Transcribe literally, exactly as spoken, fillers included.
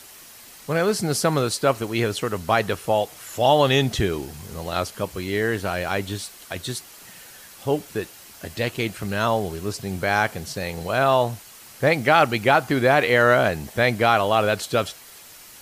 When I listen to some of the stuff that we have sort of by default fallen into in the last couple of years, I, I just I just hope that a decade from now we'll be listening back and saying, well, thank God we got through that era, and thank God a lot of that stuff's